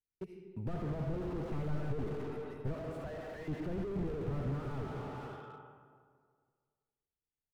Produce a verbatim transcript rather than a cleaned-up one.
बटबदलको ताला खोले र उसलाई कहिल्यै मेरो घरमा आऊ।